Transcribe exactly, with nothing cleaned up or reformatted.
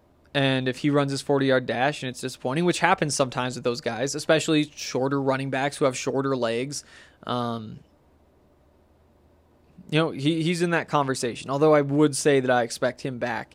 And if he runs his forty-yard dash and it's disappointing, which happens sometimes with those guys, especially shorter running backs who have shorter legs, um, you know, he, he's in that conversation. Although I would say that I expect him back